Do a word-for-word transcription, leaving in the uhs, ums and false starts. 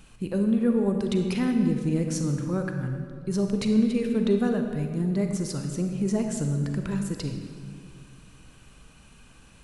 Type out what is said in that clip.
The only reward that you can give the excellent workman is opportunity for developing and exercising his excellent capacity.